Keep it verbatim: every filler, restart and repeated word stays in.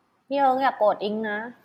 พี่เอิร์กอย่าโกรธอิงนะ